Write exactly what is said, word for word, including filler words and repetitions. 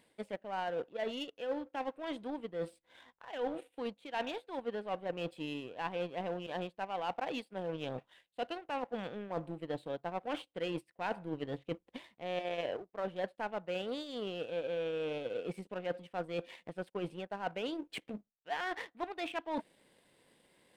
É claro. E aí eu tava com as dúvidas. Aí eu fui tirar minhas dúvidas, obviamente. A, re- a, reuni- a gente tava lá pra isso na reunião. Só que eu não tava com uma dúvida só, eu tava com as três, quatro dúvidas, porque é, o projeto tava bem. É, é, esses projetos de fazer essas coisinhas tava bem, tipo, ah, vamos deixar pra